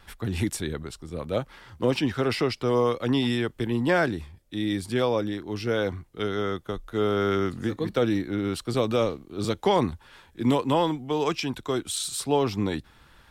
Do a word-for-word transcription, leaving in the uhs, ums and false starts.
в коллекции, я бы сказал, да. Но очень хорошо, что они ее переняли и сделали уже, э, как э, Виталий э, сказал, да, закон. Но, но он был очень такой сложный.